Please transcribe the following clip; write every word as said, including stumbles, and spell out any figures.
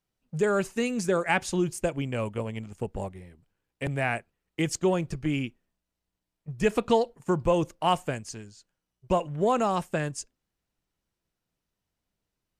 there are things, there are absolutes that we know going into the football game, and that it's going to be difficult for both offenses, but one offense